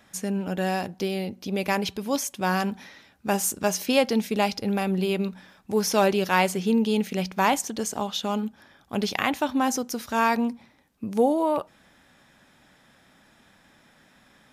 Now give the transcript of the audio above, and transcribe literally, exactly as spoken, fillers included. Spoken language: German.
sind oder die, die mir gar nicht bewusst waren. Was, was fehlt denn vielleicht in meinem Leben? Wo soll die Reise hingehen? Vielleicht weißt du das auch schon. Und dich einfach mal so zu fragen, wo